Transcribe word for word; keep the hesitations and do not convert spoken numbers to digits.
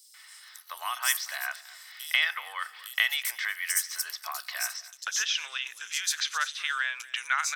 the Lot Hype staff, and or any contributors to this podcast. Additionally, the views expressed herein do not